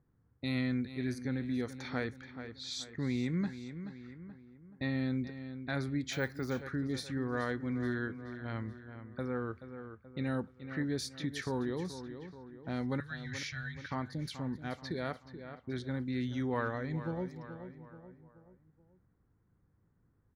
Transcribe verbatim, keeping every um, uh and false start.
and it is going to be of type stream. And as we checked as our previous U R I when we were um, as our in our previous tutorials, uh, whenever you're sharing contents from app to app, there's going to be a U R I involved.